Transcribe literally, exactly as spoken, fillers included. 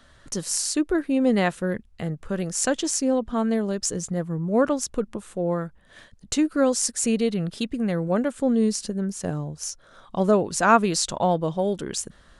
of superhuman effort, and putting such a seal upon their lips as never mortals put before, the two girls succeeded in keeping their wonderful news to themselves, although it was obvious to all beholders